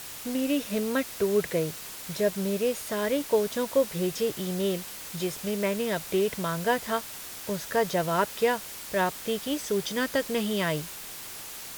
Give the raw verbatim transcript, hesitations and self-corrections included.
मेरी हिम्मत टूट गई जब मेरे सारे कोचों को भेजे ईमेल जिसमें मैंने अपडेट मांगा था, उसका जवाब क्या प्राप्ति की सूचना तक नहीं आई।